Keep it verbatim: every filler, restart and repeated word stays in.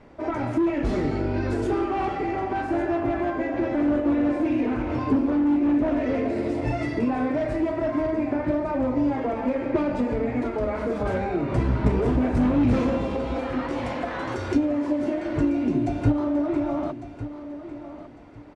Para siempre. Solo quiero pasar otro momento cuando tú decías, tú conmigo puedes. Y la verdad es que yo prefiero quitar toda la bonita a cualquier toche que venga enamorando por ahí. Tu hombre es oído. ¿Quién se sentir como yo?